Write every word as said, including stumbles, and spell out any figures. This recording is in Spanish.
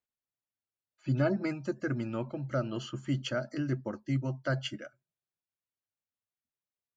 Finalmente terminó comprando su ficha el Deportivo Táchira.